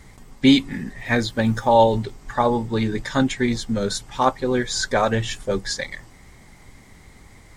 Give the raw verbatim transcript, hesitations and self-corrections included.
Beaton has been called probably the country's most popular Scottish folk singer.